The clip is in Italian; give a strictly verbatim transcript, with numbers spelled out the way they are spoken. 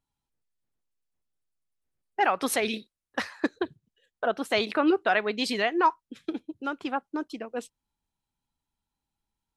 Però tu sei il, però tu sei il conduttore, puoi decidere no, non ti va- non ti do questo.